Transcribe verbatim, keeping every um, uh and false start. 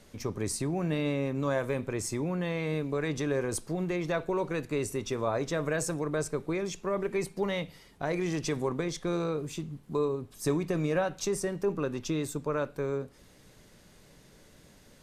Nici o presiune, noi avem presiune, regele răspunde și de acolo cred că este ceva. Aici vrea să vorbească cu el și probabil că îi spune, ai grijă ce vorbești, că și bă, se uită mirat ce se întâmplă, de ce e supărat.